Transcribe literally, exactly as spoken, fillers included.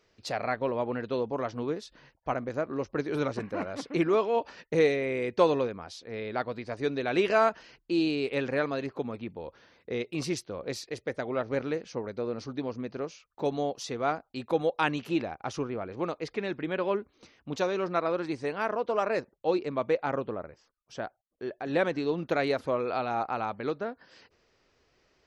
Charraco lo va a poner todo por las nubes. Para empezar, los precios de las entradas. Y luego, eh, todo lo demás. Eh, la cotización de la Liga y el Real Madrid como equipo. Eh, insisto, es espectacular verle, sobre todo en los últimos metros, cómo se va y cómo aniquila a sus rivales. Bueno, es que en el primer gol, muchas veces los narradores dicen, ha roto la red. Hoy Mbappé ha roto la red. O sea, le ha metido un trayazo a la, a la pelota